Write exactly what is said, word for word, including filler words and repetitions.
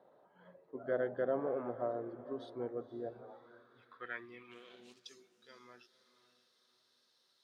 rugaragaramo umuhanzi Bruce Melody yayikoranye mu buryo bw'amajwi